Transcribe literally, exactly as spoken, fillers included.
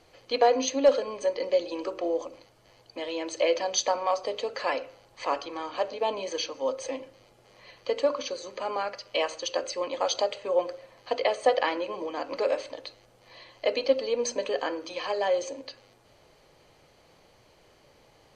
Die beiden Schülerinnen sind in Berlin geboren. Meryems Eltern stammen aus der Türkei. Fatima hat libanesische Wurzeln. Der türkische Supermarkt, erste Station ihrer Stadtführung, hat erst seit einigen Monaten geöffnet. Er bietet Lebensmittel an, die halal sind.